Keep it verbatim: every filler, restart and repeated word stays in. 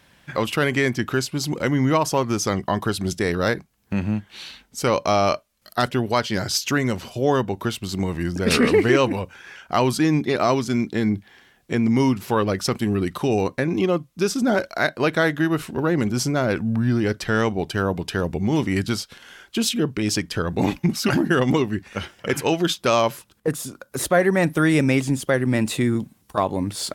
I was trying to get into Christmas. I mean, we all saw this on, on Christmas Day, right? Mm-hmm. So uh, after watching a string of horrible Christmas movies that are available, I was in I was in, in in the mood for like something really cool. And, you know, this is not, I, like I agree with Raymond, this is not really a terrible, terrible, terrible movie. It's just just your basic terrible superhero movie. It's overstuffed. It's Spider-Man three, Amazing Spider-Man two problems.